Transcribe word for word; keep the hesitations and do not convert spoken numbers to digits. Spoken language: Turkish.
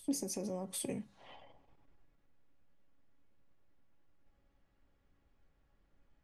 Misin Sezen Aksu'yu?